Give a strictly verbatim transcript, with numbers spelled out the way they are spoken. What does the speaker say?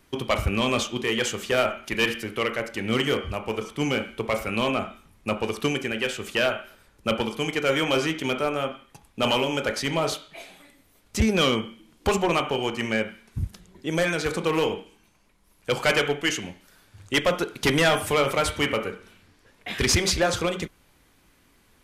Ούτε Παρθενώνας, ούτε η Αγία Σοφιά, και δεν έρχεται τώρα κάτι καινούριο, να αποδεχτούμε το Παρθενώνα, να αποδεχτούμε την Αγία Σοφιά, να αποδεχτούμε και τα δύο μαζί και μετά να, να μαλώνουμε μεταξύ μας. Τι είναι, πώς μπορώ να πω εγώ ότι είμαι, είμαι Έλληνας για αυτό το λόγο. Έχω κάτι από πίσω μου. Είπατε και μια φράση που είπατε. τρεις χιλιάδες πεντακόσια χρόνια και